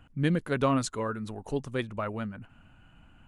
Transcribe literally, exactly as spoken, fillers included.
Mimic Adonis gardens were cultivated by women.